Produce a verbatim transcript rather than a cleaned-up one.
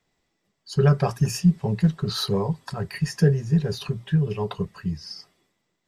Cela participe en quelque sorte à cristalliser la structure de l'entreprise.